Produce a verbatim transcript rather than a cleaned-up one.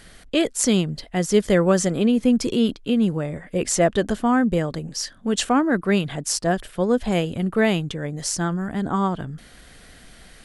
It seemed as if there wasn't anything to eat anywhere except at the farm buildings, which Farmer Green had stuffed full of hay and grain during the summer and autumn.